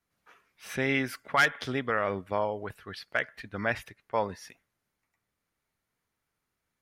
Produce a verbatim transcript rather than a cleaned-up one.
She is quite liberal though with respect to domestic policy.